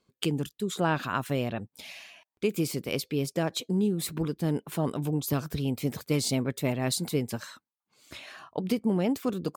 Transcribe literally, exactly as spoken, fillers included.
kindertoeslagenaffaire. Dit is het S B S Dutch nieuwsbulletin van woensdag drieëntwintig december tweeduizend twintig. Op dit moment worden de